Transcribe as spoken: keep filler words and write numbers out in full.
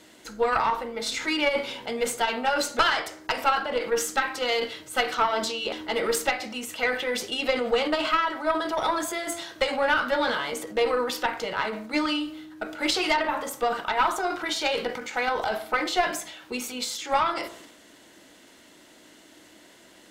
were often mistreated and misdiagnosed, but I thought that it respected psychology and it respected these characters. Even when they had real mental illnesses, they were not villainized. They were respected. I really appreciate that about this book. I also appreciate the portrayal of friendships. We see strong